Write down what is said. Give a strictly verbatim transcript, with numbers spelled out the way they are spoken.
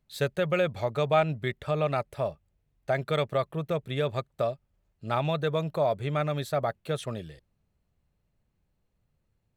ସେତେବେଳେ ଭଗବାନ୍ ବିଠଲନାଥ ତାଙ୍କର ପ୍ରକୃତ ପ୍ରିୟଭକ୍ତ ନାମଦେବଙ୍କ ଅଭିମାନମିଶା ବାକ୍ୟ ଶୁଣିଲେ ।